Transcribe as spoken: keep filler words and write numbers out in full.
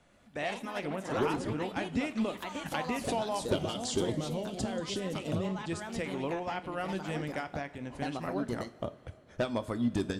bad. It's not like I went to the hospital. I did look. I did fall off the bus, scraped my whole entire shin, and then just take a little lap around the gym and got back in and finished my workout. That motherfucker, you did that